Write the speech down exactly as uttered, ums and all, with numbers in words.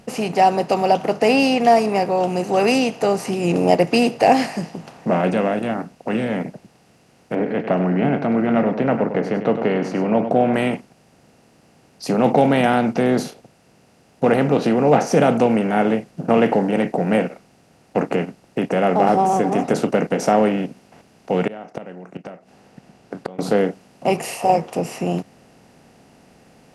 Sí, ya me tomo la proteína y me hago mis huevitos y mi arepita. Vaya, vaya. Oye, eh, está muy bien, está muy bien la rutina porque siento que si uno come, si uno come antes, por ejemplo, si uno va a hacer abdominales, no le conviene comer porque literal vas a Ajá, sentirte súper pesado y podría hasta regurgitar. Entonces, exacto, sí.